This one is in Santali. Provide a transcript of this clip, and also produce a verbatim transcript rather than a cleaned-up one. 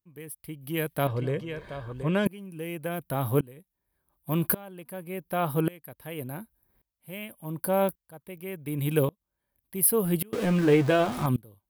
ᱵᱮᱥ ᱴᱷᱤᱠ ᱜᱮᱭᱟ ᱛᱟᱦᱚᱞᱮ ᱚᱱᱟᱜᱤᱧ ᱞᱟᱹᱭᱫᱟ ᱛᱟᱦᱚᱞᱮ ᱚᱱᱠᱟ ᱞᱮᱠᱟᱜᱮ ᱛᱟᱦᱚᱞᱮ ᱠᱟᱛᱷᱟᱭᱮᱱᱟ᱾ ᱦᱮᱸ ᱚᱱᱠᱟ ᱠᱟᱛᱮᱜᱮ ᱫᱤᱱ ᱦᱤᱞᱳᱜ ᱛᱤᱥᱚᱜ ᱦᱤᱡᱩᱜ ᱮᱢ ᱞᱟᱹᱭᱫᱟ ᱟᱢᱫᱚ?